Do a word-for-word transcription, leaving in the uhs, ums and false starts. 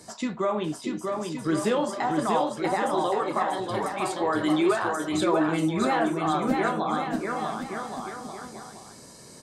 Two growing, two growing. Brazil's ethanol, it has a lower carbon intensity score than U S. So when you have, when you have airline, airline, airline.